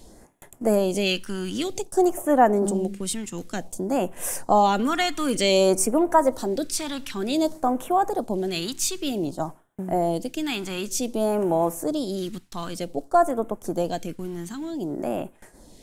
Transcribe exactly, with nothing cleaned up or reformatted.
네, 이제 그 이오테크닉스라는 종목 음. 보시면 좋을 것 같은데, 어, 아무래도 이제 지금까지 반도체를 견인했던 키워드를 보면 에이치비엠이죠. 음. 네, 특히나 이제 에이치비엠 뭐 쓰리 이부터 이제 사까지도 또 기대가 되고 있는 상황인데,